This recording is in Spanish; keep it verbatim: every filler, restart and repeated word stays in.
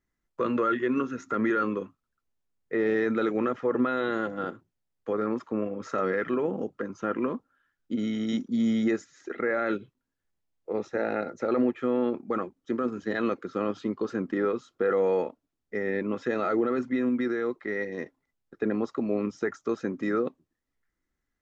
Cuando alguien nos está mirando, eh, de alguna forma podemos como saberlo o pensarlo y, y es real. O sea, se habla mucho, bueno, siempre nos enseñan lo que son los cinco sentidos, pero eh, no sé, alguna vez vi un video que tenemos como un sexto sentido